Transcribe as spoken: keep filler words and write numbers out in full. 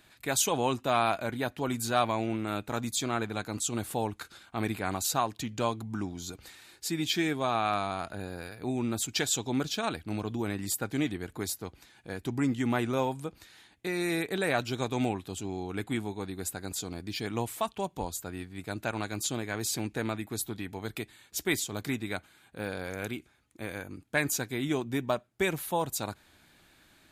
che a sua volta riattualizzava un tradizionale della canzone folk americana, Salty Dog Blues. Si diceva eh, un successo commerciale, numero due negli Stati Uniti per questo eh, To Bring You My Love, e, e lei ha giocato molto sull'equivoco di questa canzone. Dice: l'ho fatto apposta di, di cantare una canzone che avesse un tema di questo tipo, perché spesso la critica eh, ri, eh, pensa che io debba per forza